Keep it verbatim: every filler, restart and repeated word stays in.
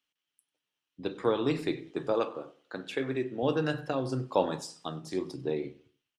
The prolific developer contributed more than a thousand commits until today.